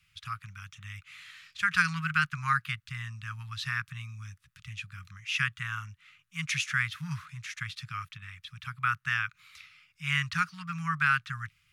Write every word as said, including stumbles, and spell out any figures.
was talking about today. Start talking a little bit about the market and uh, what was happening with the potential government shutdown, interest rates. Whew, interest rates took off today, so we'll talk about that, and talk a little bit more about the re-